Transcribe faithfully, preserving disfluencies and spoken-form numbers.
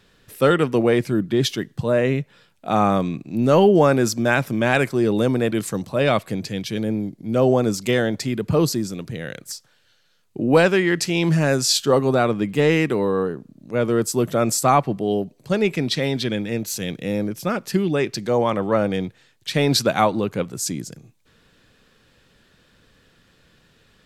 Third of the way through district play, um, no one is mathematically eliminated from playoff contention, and no one is guaranteed a postseason appearance. Whether your team has struggled out of the gate or whether it's looked unstoppable, plenty can change in an instant, and it's not too late to go on a run and change the outlook of the season.